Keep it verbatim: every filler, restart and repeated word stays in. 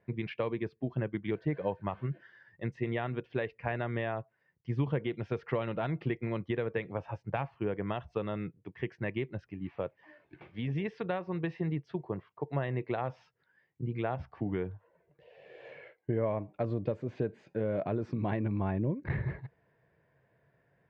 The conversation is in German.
irgendwie ein staubiges Buch in der Bibliothek aufmachen. In zehn Jahren wird vielleicht keiner mehr die Suchergebnisse scrollen und anklicken und jeder wird denken, was hast du denn da früher gemacht, sondern du kriegst ein Ergebnis geliefert. Wie siehst du da so ein bisschen die Zukunft? Guck mal in die Glas, in die Glaskugel. Ja, also das ist jetzt äh, alles meine Meinung.